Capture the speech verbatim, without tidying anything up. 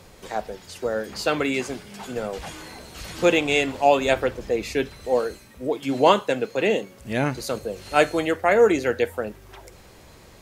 happens, where somebody isn't, you know, putting in all the effort that they should, or what you want them to put in yeah. to something. Like when your priorities are different,